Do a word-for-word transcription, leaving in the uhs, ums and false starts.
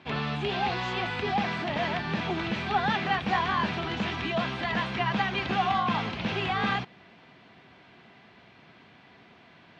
Девичье сердце унесла гроза, слышишь, бьется раскатами гром. Я